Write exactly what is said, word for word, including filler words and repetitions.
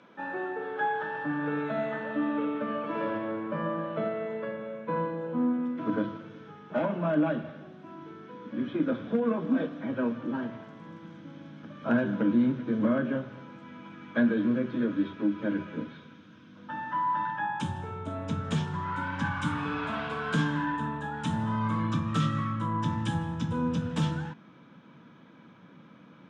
Because all my life, you see, the whole of my adult life, I have believed in merger and the unity of these two characters.